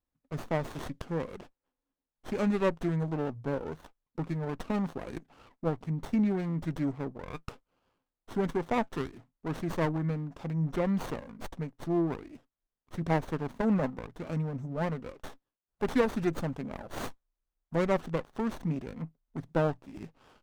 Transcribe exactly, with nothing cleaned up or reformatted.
as fast as she could. She ended up doing a little of both, booking a return flight while continuing to do her work. She went to a factory where she saw women cutting gemstones to make jewelry. She passed out her phone number to anyone who wanted it. But she also did something else. Right after that first meeting with Balki,